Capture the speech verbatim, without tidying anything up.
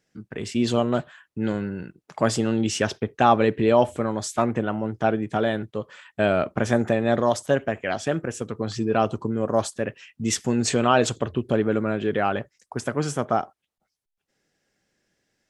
pre-season non, quasi non gli si aspettava i playoff, nonostante l'ammontare di talento eh, presente nel roster, perché era sempre stato considerato come un roster disfunzionale, soprattutto a livello manageriale. Questa cosa è stata